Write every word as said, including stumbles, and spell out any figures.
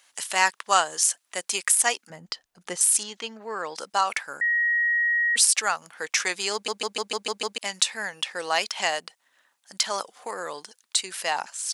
The fact was that the excitement of the seething world about her strung her trivial and turned her light head until it whirled too fast.